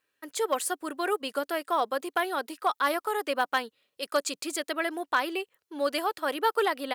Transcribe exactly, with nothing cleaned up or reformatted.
ପାଞ୍ଚ ବର୍ଷ ପୂର୍ବରୁ ବିଗତ ଏକ ଅବଧି ପାଇଁ ଅଧିକ ଆୟକର ଦେବା ପାଇଁ ଏକ ଚିଠି ଯେତେବେଳେ ମୁଁ ପାଇଲି, ମୋ ଦେହ ଥରିବାକୁ ଲାଗିଲା।